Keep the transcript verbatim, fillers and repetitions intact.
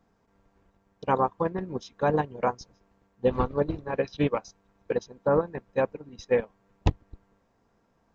Trabajó en el musical "Añoranzas", de Manuel Linares Rivas, presentado en el Teatro Liceo.